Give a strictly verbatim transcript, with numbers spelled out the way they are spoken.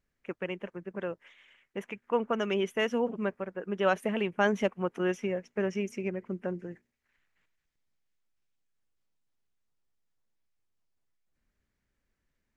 qué pena interrumpirte, pero es que con, cuando me dijiste eso, uf, me acordé- me llevaste a la infancia, como tú decías, pero sí, sígueme contando.